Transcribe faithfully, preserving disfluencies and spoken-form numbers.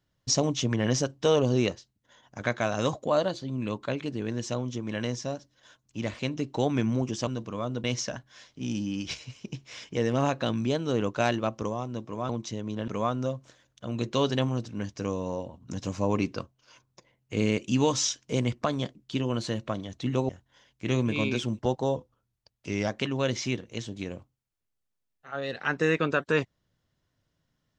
sándwich de milanesa todos los días. Acá cada dos cuadras hay un local que te vende sándwich de milanesas y la gente come mucho, se anda probando mesa y, y además va cambiando de local, va probando, probando, sándwich de milanesa, probando, aunque todos tenemos nuestro, nuestro, nuestro favorito. Eh, y vos, en España, quiero conocer España, estoy loco. Quiero que me contés Y un poco eh, a qué lugares ir, eso quiero. a ver, antes de contarte